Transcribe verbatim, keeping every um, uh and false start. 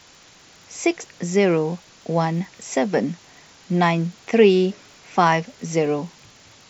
six zero one seven nine three five zero